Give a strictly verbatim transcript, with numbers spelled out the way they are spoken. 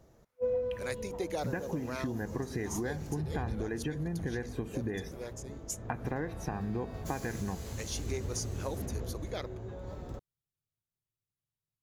Da qui il fiume prosegue puntando leggermente verso sud-est, attraversando Paternò.